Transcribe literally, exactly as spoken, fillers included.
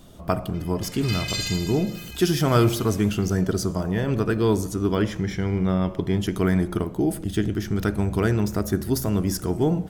parkiem dworskim, na parkingu. Cieszy się ona już coraz większym zainteresowaniem, dlatego zdecydowaliśmy się na podjęcie kolejnych kroków i chcielibyśmy taką kolejną stację dwustanowiskową